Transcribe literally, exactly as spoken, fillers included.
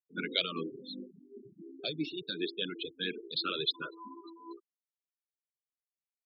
Cercar a Londres. Hay visitas de este anochecer de sala de estar.